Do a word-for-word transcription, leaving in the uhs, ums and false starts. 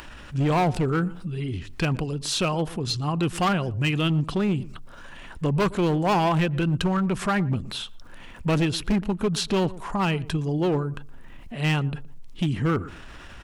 The altar, the temple itself, was now defiled, made unclean. The book of the law had been torn to fragments, but his people could still cry to the Lord, and he heard.